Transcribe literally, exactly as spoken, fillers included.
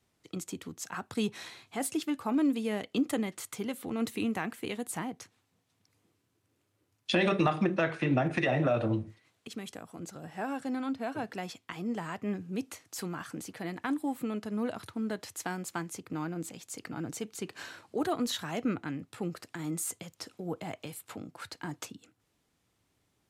Instituts APRI. Herzlich willkommen via Internet, Telefon und vielen Dank für Ihre Zeit. Schönen guten Nachmittag, vielen Dank für die Einladung. Ich möchte auch unsere Hörerinnen und Hörer gleich einladen, mitzumachen. Sie können anrufen unter null acht hundert zweiundzwanzig neunundsechzig neunundsiebzig oder uns schreiben an punkt eins at o r f punkt a t.